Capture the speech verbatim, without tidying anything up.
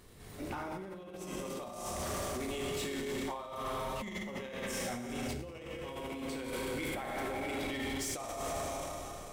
And we will see those costs. We need to depart huge projects, and we need to not only we need to refactor, but we need to do stuff